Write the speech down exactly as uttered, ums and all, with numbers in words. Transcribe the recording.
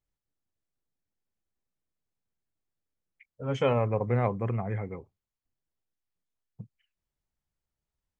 يا باشا اللي ربنا يقدرنا عليها جو.